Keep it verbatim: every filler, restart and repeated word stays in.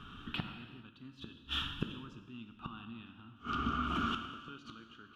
Okay, I've never tested the joys of being a pioneer, huh? The first electric